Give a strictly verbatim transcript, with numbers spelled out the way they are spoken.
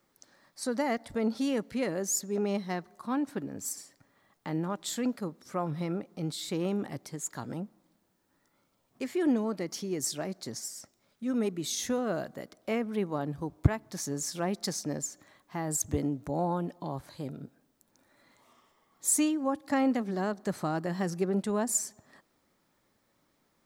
so that when he appears, we may have confidence and not shrink from him in shame at his coming. If you know that he is righteous, you may be sure that everyone who practices righteousness has been born of him. See what kind of love the Father has given to us,